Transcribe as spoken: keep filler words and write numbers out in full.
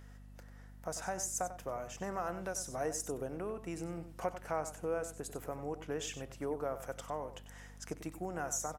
Was heißt Sattva? Ich nehme an, das weißt du. Wenn du diesen Podcast hörst, bist du vermutlich mit Yoga vertraut. Es gibt die Gunas, Sattva